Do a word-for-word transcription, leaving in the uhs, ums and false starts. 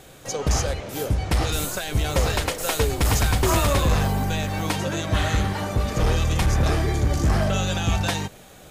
So the second year. Good entertainment, you know what I'm saying? Thugging, chopping, bad rules, so they might. So wherever you stop, thugging all day.